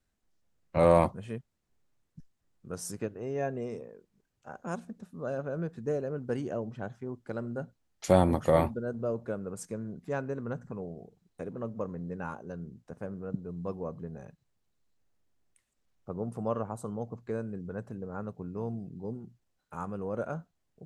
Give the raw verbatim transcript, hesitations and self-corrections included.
اه. ماشي. بس كان ايه يعني، عارف انت في في ايام ابتدائي، الايام البريئه ومش عارف ايه والكلام ده، فاهمك وشغل اه. البنات بقى والكلام ده. بس كان في عندنا بنات كانوا تقريبا اكبر مننا عقلا، انت فاهم، البنات بينضجوا قبلنا يعني. فجم في مره حصل موقف كده ان البنات اللي معانا كلهم جم عملوا ورقه